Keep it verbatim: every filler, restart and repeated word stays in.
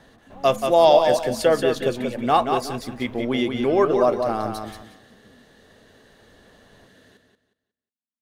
a flaw as conservatives because we have not listened to people. We ignored a lot of times